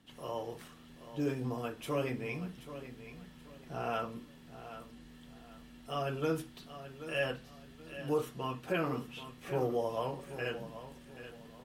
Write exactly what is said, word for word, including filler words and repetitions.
of doing my training. Um, I lived at, with my parents for a while, and